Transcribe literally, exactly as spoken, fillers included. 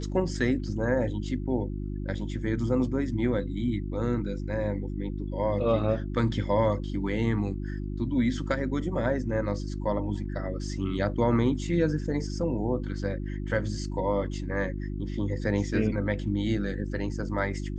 os conceitos, né? A gente, pô, a gente veio dos anos dois mil ali, bandas, né? Movimento rock, Aham. punk rock, o emo, tudo isso carregou demais, né? Nossa escola musical, assim. E atualmente as referências são outras, é Travis Scott, né? Enfim, referências, né? Sim. Mac Miller, referências mais, tipo,